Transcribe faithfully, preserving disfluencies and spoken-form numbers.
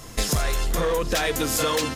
Pearl dive the zone